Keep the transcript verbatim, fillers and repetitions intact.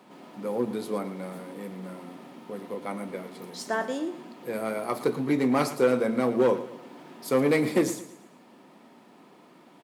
the oldest one uh, in uh, what you call Canada actually. Study? Uh, after completing master, then now work. So meaning is